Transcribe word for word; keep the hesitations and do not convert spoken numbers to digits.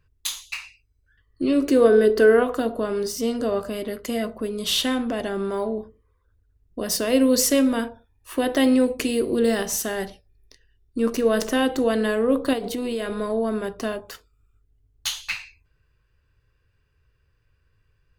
Nyuki wametoroka kwa mzinga wakaelekea kwenye shamba la maua. Waswahili husema, fuata nyuki ule asali. Nyuki watatu wanaruka juu ya maua matatu.